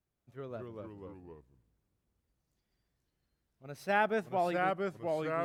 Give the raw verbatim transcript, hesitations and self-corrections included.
through eleven. On a Sabbath, On a while, Sabbath he was, while he was